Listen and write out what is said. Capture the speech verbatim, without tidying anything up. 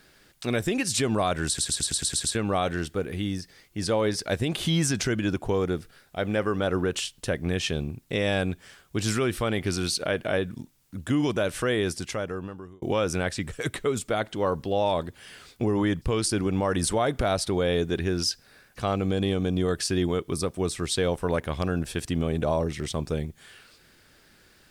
And I think it's Jim Rogers, Jim Rogers, but he's he's always, I think he's attributed the quote of, I've never met a rich technician, and which is really funny because there's, I, I Googled that phrase to try to remember who it was, and actually it goes back to our blog where we had posted when Marty Zweig passed away that his condominium in New York City was up was for sale for like one hundred fifty million dollars or something.